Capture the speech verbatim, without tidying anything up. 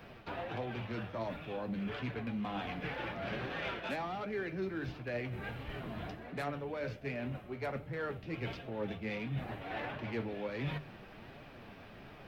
hold a good thought for them and keep it in mind. Now, out here at Hooters today, down in the West End, we got a pair of tickets for the game to give away.